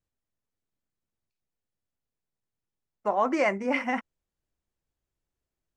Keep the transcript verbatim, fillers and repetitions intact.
早点店。